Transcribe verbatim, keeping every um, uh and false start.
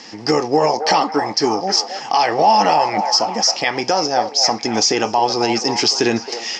Good world-conquering tools. I want them! So I guess Cammy does have something to say to Bowser that he's interested in.